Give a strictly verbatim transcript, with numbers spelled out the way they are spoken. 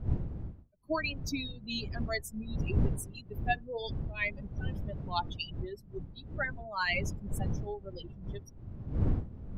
According to the Emirates news agency, the federal crime and punishment law changes will decriminalize consensual relationships